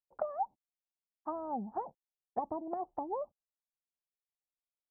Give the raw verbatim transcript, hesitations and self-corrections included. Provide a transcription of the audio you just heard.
はいはい、わかりましたよ。